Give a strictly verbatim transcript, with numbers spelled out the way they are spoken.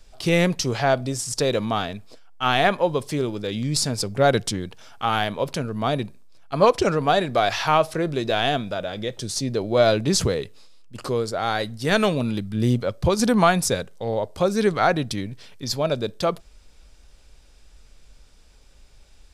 came to have this state of mind, I am overfilled with a huge sense of gratitude. I am often reminded, I'm often reminded by how privileged I am that I get to see the world this way, because I genuinely believe a positive mindset or a positive attitude is one of the top